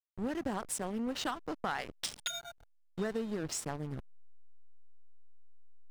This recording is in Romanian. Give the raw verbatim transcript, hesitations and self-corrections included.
What about selling with Shopify? Whether you're selling